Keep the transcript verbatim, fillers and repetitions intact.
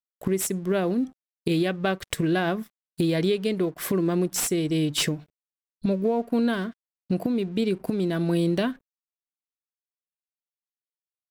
Chris Brown eya Back to Love eyali egenda okufuluma mu kiseera ekyo. Mu Gwokuna nkumi bbiri kkumi na mwenda